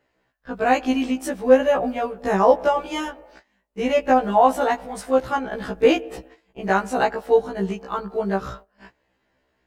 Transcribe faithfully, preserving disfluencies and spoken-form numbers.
Gebruik hierdie liedse woorde om jou te help daarmee. Direk daarna sal ek vir ons voortgaan in gebed en dan sal ek 'n volgende lied aankondig.